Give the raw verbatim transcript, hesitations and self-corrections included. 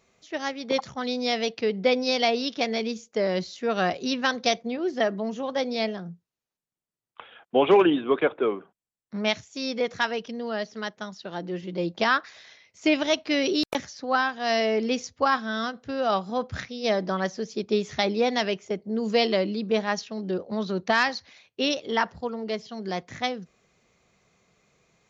Je suis ravie d'être en ligne avec Daniel Haïk, analyste sur I vingt-quatre News. Bonjour Daniel. Bonjour Lise, Boker Tov. Merci d'être avec nous ce matin sur Radio Judaïka. C'est vrai que hier soir, euh, l'espoir a un peu euh, repris euh, dans la société israélienne avec cette nouvelle libération de onze otages et la prolongation de la trêve